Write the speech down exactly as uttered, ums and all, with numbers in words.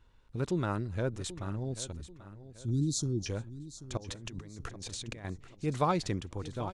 The little man heard this plan also, so when the soldier told him to bring the princess again, he advised him to put it off,